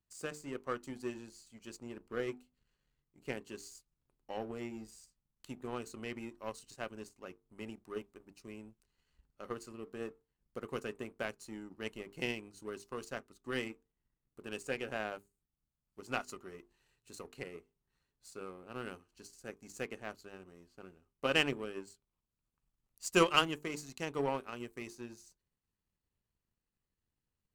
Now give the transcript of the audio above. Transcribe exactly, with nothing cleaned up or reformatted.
necessity of Part Twos is you just need a break. You can't just always keep going. So maybe also just having this like mini break in between uh, hurts a little bit. But of course, I think back to Ranking of Kings, where his first half was great, but then his second half was not so great, just okay. So I don't know, just like these second halves of animes, I don't know. But anyways, still On Your Faces. You can't go wrong with On Your Faces.